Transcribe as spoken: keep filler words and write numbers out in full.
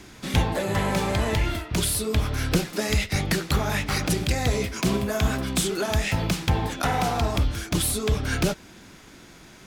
无数的悲，可快点给我拿出来。哦，无数的。